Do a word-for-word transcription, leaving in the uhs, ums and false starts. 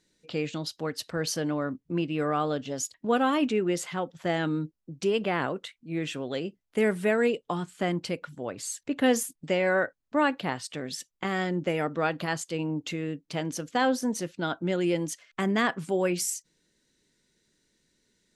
occasional sports person or meteorologist. What I do is help them dig out, usually, their very authentic voice, because they're broadcasters and they are broadcasting to tens of thousands, if not millions, and that voice